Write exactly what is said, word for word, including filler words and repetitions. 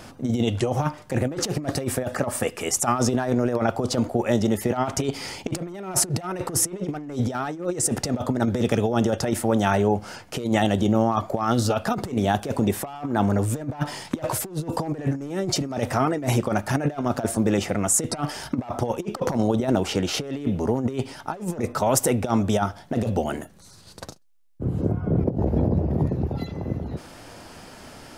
jijini Doha katika mechi ya kimataifa ya Krafik. Stars inayonolewa na kocha mkuu Engin Firat itamenyana na Sudan Kusini Jumanne ijayo ya Septemba kumi na mbili katika uwanja wa taifa wa Nyayo. Kenya inajinoa kuanza kampeni yake ya kundi farm na Novemba ya kufuzu kombe la dunia nchini Marekani, Mexico na Canada mwaka elfu mbili ishirini na sita, ambapo iko pamoja na Ushelisheli, Burundi, Ivory Coast, Gambia na Gabon.